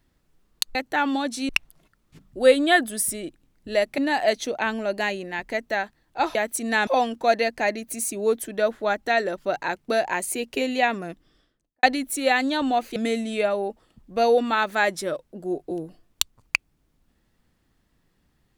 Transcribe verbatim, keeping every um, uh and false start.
Ketamɔ dzi. Wòe nye du si le ke ne ètso aŋlɔ gã yina keta, exɔ Yatsinam xɔ ŋkɔ ɖe kaɖiti si wotu ɖe ƒua ta le ƒe akpe asiekɛlia me. Kaɖitia nye mɔfiawo kple meliawo be womava dze go o.